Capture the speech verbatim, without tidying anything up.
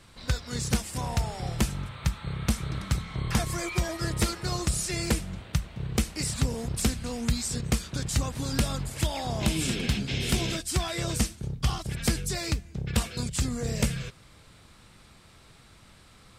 Memories that fall. Every moment to no scene is home to no reason. The trouble unfolds. For the trials of today, I'm no dread.